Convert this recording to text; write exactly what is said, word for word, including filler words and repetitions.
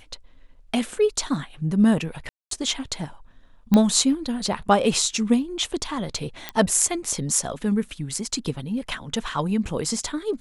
Every time the murderer comes to the chateau, Monsieur Darzac, by a strange fatality, absents himself and refuses to give any account of how he employs his time.